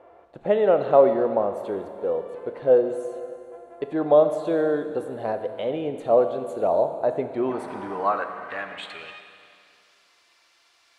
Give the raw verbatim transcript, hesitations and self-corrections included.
Depending on how your monster is built, because if your monster doesn't have any intelligence at all, I think Duelist can do a lot of damage to it.